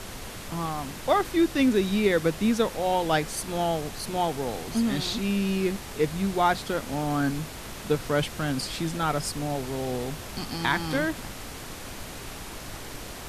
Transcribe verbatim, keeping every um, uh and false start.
um, or a few things a year, but these are all like small, small roles. Mm-hmm. And she, if you watched her on The Fresh Prince, she's not a small role Mm-mm. actor.